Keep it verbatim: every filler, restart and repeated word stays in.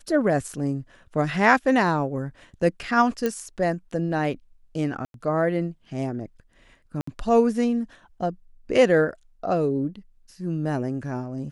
After wrestling for half an hour, the Countess spent the night in a garden hammock, composing a bitter ode to melancholy.